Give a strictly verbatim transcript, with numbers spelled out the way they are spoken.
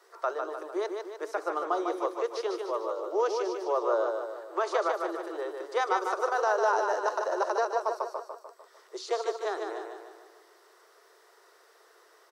طلعنا في البيت بستخدم المي فور كيتشن فور واشنج فور ما شابه في الجامعه بستخدمها لحاجات مخصصه. الشغله الثانيه